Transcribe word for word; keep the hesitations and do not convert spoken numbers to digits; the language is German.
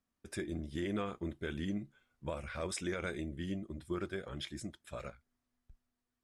In Jena und Berlin, war Hauslehrer in Wien und wurde anschließend Pfarrer.